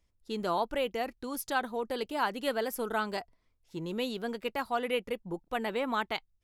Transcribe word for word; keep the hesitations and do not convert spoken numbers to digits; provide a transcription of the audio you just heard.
இந்த operator two star ஹோட்டலுக்கே அதிக வெல சொல்றாங்க. இனிமே இவங்ககிட்ட ஹாலிடே ட்ரிப் புக் பண்ணவே மாட்டேன்.